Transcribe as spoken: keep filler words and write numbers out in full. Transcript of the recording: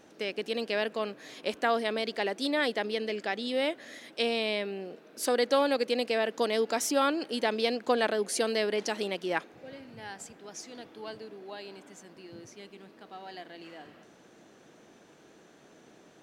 que tienen que ver con estados de América Latina y también del Caribe, eh, sobre todo en lo que tiene que ver con educación y también con la reducción de brechas de inequidad. ¿Cuál es la situación actual de Uruguay en este sentido? Decía que no escapaba a la realidad.